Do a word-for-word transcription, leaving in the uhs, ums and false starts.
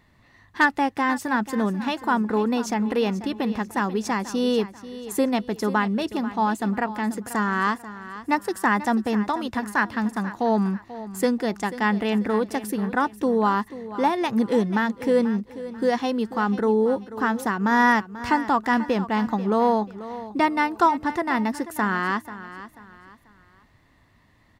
หากแต่การสนับสนุนให้ความรู้ในชั้นเรียนที่เป็นทักษะวิชาชีพซึ่งในปัจจุบันไม่เพียงพอสำหรับการศึกษานักศึกษาจำเป็นต้องมีทักษะทางสังคมซึ่งเกิดจากการเรียนรู้จากสิ่งรอบตัวและแหล่งอื่นๆมากขึ้นเพื่อให้มีความรู้ความสามารถทันต่อการเปลี่ยนแปลงของโลกดังนั้นกองพัฒนานักศึกษา